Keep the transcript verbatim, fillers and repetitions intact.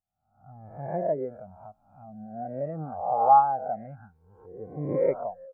ให้ใจเย็นก่อนครับมันไม่ได้หมายความว่าจะไม่หายหรือที่ไปก่อน